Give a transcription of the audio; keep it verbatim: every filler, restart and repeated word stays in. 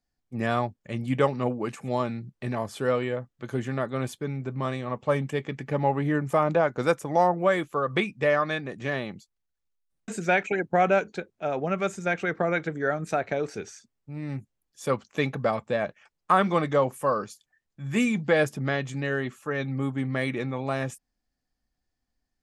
now, and you don't know which one in Australia, because you're not going to spend the money on a plane ticket to come over here and find out, because that's a long way for a beat down, isn't it, James? This is actually a product. Uh, one of us is actually a product of your own psychosis. Mm, so think about that. I'm going to go first. The best imaginary friend movie made in the last